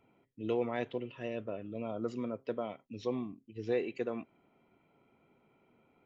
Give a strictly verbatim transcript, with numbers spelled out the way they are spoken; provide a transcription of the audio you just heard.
اللي هو معايا طول الحياة بقى، اللي أنا لازم أنا أتبع نظام غذائي كده